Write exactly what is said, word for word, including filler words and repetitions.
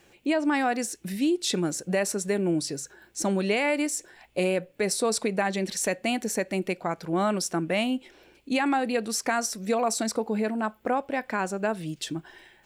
E as maiores vítimas dessas denúncias são mulheres, é, pessoas com idade entre setenta e setenta e quatro anos também, e a maioria dos casos, violações que ocorreram na própria casa da vítima.